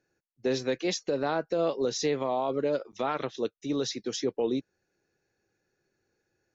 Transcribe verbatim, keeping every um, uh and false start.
Des d'aquesta data la seva obra va reflectir la situació política.